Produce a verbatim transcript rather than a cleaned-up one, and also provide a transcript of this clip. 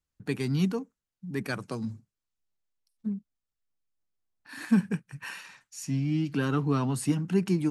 pequeñito de cartón. Mm. Sí, claro, jugamos siempre que yo